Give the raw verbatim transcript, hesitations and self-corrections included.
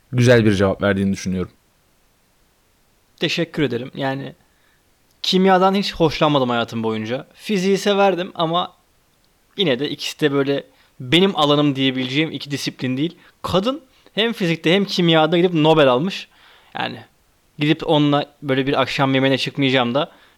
güzel bir cevap verdiğini düşünüyorum. Teşekkür ederim. Yani kimyadan hiç hoşlanmadım hayatım boyunca. Fiziği severdim ama yine de ikisi de böyle benim alanım diyebileceğim iki disiplin değil. Kadın hem fizikte hem kimyada gidip Nobel almış. Yani gidip onunla böyle bir akşam yemeğine çıkmayacağım da